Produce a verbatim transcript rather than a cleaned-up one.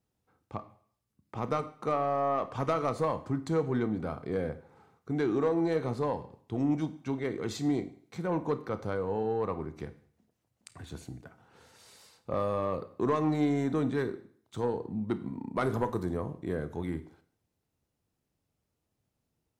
바, 바닷가, 바다 가서 불태워 보렵니다. 예. 근데 을왕리에 가서 동죽 쪽에 열심히 캐나올 것 같아요. 라고 이렇게 하셨습니다. 어, 을왕리도 이제 저 많이 가봤거든요. 예, 거기